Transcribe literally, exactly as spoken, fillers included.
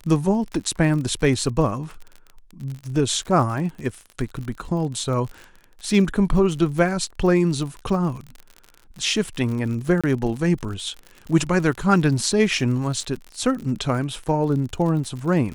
The vault that spanned the space above, the sky, if it could be called so, seemed composed of vast plains of cloud, shifting and variable vapors, which by their condensation must at certain times fall in torrents of rain.